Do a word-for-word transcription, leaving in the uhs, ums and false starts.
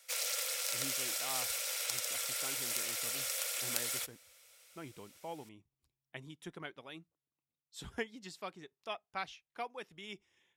And he's like, ah, I can stand here and get in trouble. And Maya just went, no you don't, follow me. And he took him out the line. So he just fucking said, Pash, come with me.